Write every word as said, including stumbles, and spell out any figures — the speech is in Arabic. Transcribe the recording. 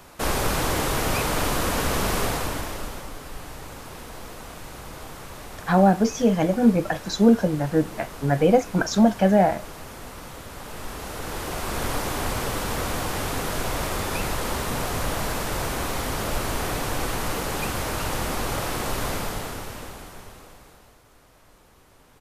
هو بصي غالبا بيبقى الفصول في ال- في المدارس مقسومه لكذا.